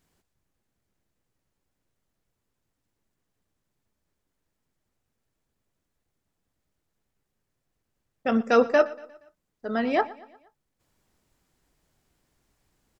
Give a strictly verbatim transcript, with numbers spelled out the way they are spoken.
كم كوكب؟ ثمانية.